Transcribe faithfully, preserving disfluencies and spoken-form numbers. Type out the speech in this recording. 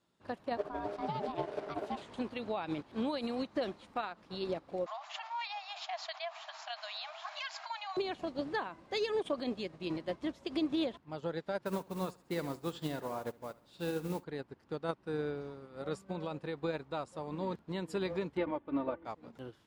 Între oameni. Noi ne uităm ce fac ei acolo. Și noi aici sudem și străduim. El spune un mie, da, dar el nu s-a gândit bine, dar trebuie să te gândești. Majoritatea nu cunosc tema, îți duci în eroare, poate. Și nu cred, câteodată răspund la întrebări da sau nu, neînțelegând tema până la capăt.